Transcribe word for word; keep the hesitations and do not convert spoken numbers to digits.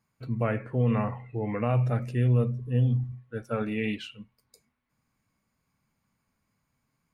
by Puna, whom Rata killed in retaliation.